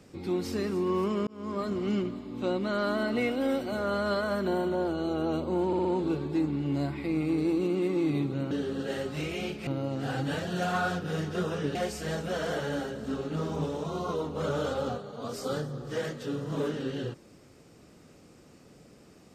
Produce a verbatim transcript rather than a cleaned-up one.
سرا فما للآن لا أبدي النحيب الذي أنا العبد كسب الذنوب وصدته